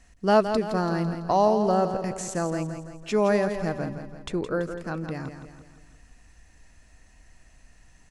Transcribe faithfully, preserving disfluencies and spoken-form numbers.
Love divine, all love excelling, joy of heaven, to earth come down.